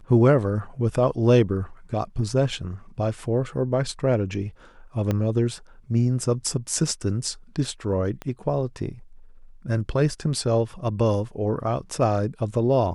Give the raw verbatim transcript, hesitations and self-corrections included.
Whoever, without labor, got possession, by force or by strategy, of another's means of subsistence, destroyed equality, and placed himself above or outside of the law.